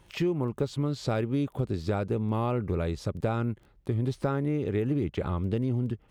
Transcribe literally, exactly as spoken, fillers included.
چھُ مُلکَس منٛز ساروِی کھۄتہٕ زِیٛادٕ مال ڈُلٲیہِ سپدان تہٕ ہندوستٲنہِ ریلوے چہِ آمدنی ہُنٛد